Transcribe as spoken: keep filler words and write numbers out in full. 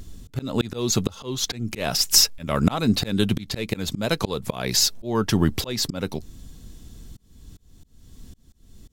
independently those of the host and guests, and are not intended to be taken as medical advice or to replace medical